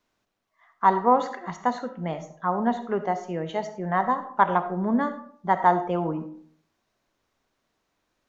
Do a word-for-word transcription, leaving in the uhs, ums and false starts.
El bosc està sotmès a una explotació gestionada per la comuna de Talteüll.